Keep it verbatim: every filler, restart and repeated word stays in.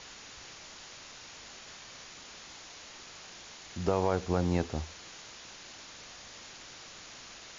давай планета